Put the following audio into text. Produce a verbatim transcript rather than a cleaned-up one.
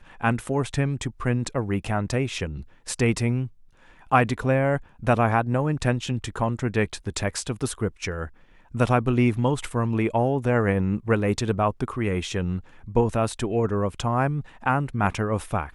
and forced him to print a recantation, stating, "I declare that I had no intention to contradict the text of the Scripture, that I believe most firmly all therein related about the creation, both as to order of time and matter of fact."